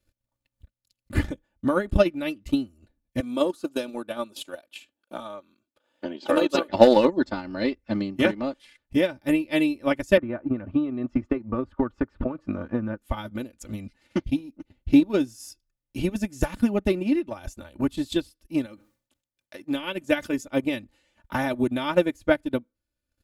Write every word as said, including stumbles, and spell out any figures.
Murray played nineteen, and most of them were down the stretch. Um, and he started like a whole overtime, right? I mean, yeah. pretty much. Yeah, and he and he, like I said, he, you know, he and N C State both scored six points in the in that five minutes. I mean, he he was he was exactly what they needed last night, which is just, you know, not exactly again. I would not have expected a